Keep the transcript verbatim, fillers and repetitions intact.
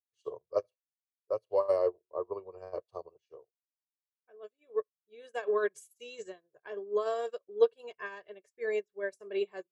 So that's that's why I I really want to have Tom on the show. I love you use that word seasoned. I love looking at an experience where somebody has